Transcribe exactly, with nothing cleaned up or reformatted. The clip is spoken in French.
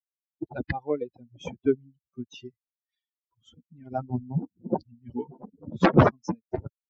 La parole est à Monsieur Dominique Potier, pour soutenir l'amendement numéro soixante-sept.